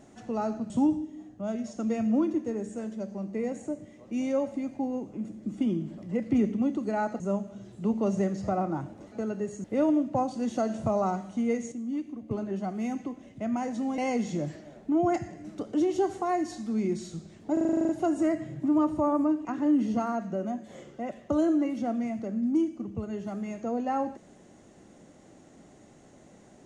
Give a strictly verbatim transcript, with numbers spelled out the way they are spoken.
articulado com o Sul. Isso também é muito interessante que aconteça e eu fico, enfim, repito, muito grata à decisão do COSEMES Paraná. Pela decisão. Eu não posso deixar de falar que esse microplanejamento é mais uma estratégia. Não é, a gente já faz tudo isso, mas é fazer de uma forma arranjada, né? É planejamento, é microplanejamento, é olhar o